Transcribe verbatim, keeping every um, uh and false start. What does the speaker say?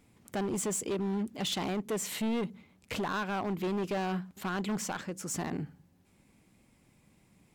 dann ist es eben, erscheint es viel klarer und weniger Verhandlungssache zu sein.